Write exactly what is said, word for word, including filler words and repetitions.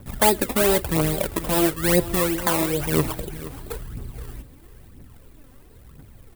Despite the territory at the time of European colonization.